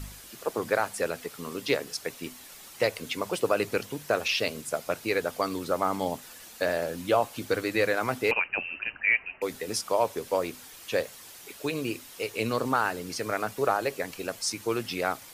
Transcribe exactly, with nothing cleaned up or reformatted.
proprio grazie alla tecnologia, agli aspetti tecnici, ma questo vale per tutta la scienza, a partire da quando usavamo eh, gli occhi per vedere la materia, poi il telescopio, poi, cioè, e quindi è, è normale, mi sembra naturale che anche la psicologia